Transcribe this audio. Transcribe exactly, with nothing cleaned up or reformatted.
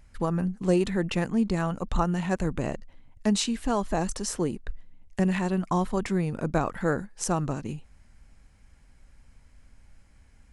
The woman laid her gently down upon the heather bed, and she fell fast asleep, and had an awful dream about her somebody.